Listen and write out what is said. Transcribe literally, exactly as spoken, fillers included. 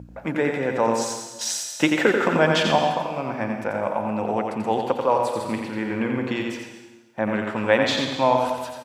Mein Baby hat als Sticker-Convention angefangen. Wir haben äh, an einem Ort, am Voltaplatz, wo es mittlerweile nicht mehr gibt, haben wir eine Convention gemacht.